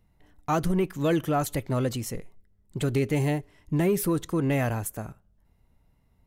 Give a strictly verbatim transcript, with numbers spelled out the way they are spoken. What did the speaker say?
आधुनिक world class technology से, जो देते हैं नई सोच को नया रास्ता।